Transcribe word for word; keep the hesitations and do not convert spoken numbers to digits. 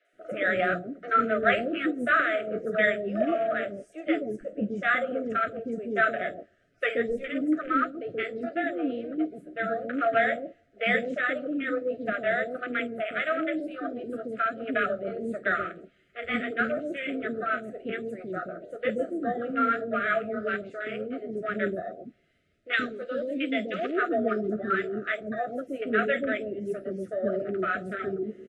area, and on the right-hand side is where you all as students could be chatting and talking to each other. So your students come up, they enter their name, it's their own color, they're chatting here with each other. Someone might say, I don't understand what Lisa was talking about with Instagram. And then another student in your class could answer each other. So this is going on while you're lecturing, and it's wonderful. Now, for those of you that don't have a one-to-one, I also see another great use for this tool in the classroom.